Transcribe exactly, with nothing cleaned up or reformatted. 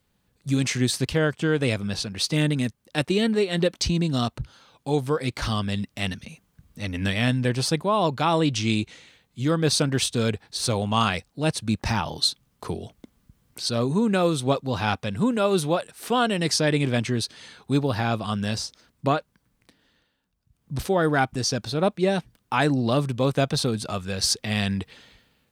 You introduce the character, they have a misunderstanding, and at the end they end up teaming up over a common enemy. And in the end, they're just like, well, golly gee, you're misunderstood, so am I. Let's be pals. Cool. So who knows what will happen? Who knows what fun and exciting adventures we will have on this? But before I wrap this episode up, yeah, I loved both episodes of this, and